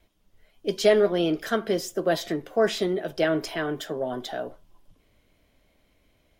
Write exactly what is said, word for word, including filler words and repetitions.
It generally encompassed the western portion of downtown Toronto.